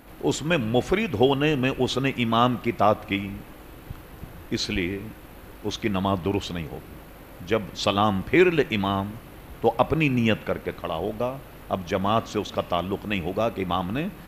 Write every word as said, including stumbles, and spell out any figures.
उसमें मुफरिद होने में उसने इमाम की तात की, इसलिए उसकी नमाज दुरुस्त नहीं होगी। जब सलाम फेर ले इमाम तो अपनी नियत करके खड़ा होगा। अब जमात से उसका ताल्लुक़ नहीं होगा कि इमाम ने